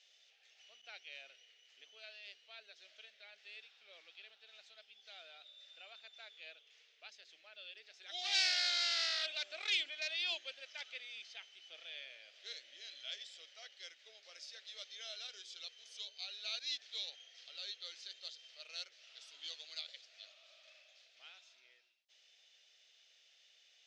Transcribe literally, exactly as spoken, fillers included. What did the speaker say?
con Tucker. Le juega de espaldas, se enfrenta ante Eric Flor. Lo quiere meter en la zona pintada. Trabaja Tucker. Va hacia su mano derecha. Se la cuelga. Terrible la alley-oop entre Tucker y Justy Ferrer. Qué bien la hizo Tucker. Como parecía que iba a tirar al aro y se la puso al ladito. Al ladito del cesto a Ferrer, que subió como una bestia. Más y el...